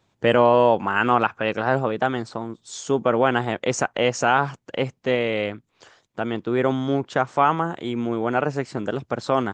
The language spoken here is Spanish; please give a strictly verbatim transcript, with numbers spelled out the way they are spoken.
Pero, mano, las películas del Hobbit también son súper buenas. eh, Esa, esas, este, también tuvieron mucha fama y muy buena recepción de las personas.